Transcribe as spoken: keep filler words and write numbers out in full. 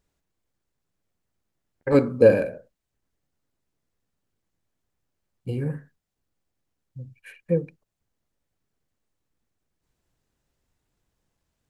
تاخد. ايوه.